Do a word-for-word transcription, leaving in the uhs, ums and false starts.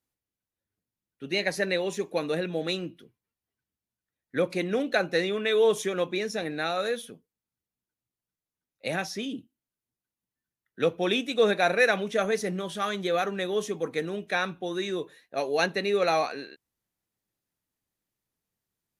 Tú tienes que hacer negocios cuando es el momento. Los que nunca han tenido un negocio no piensan en nada de eso. Es así. Los políticos de carrera muchas veces no saben llevar un negocio porque nunca han podido o han tenido la,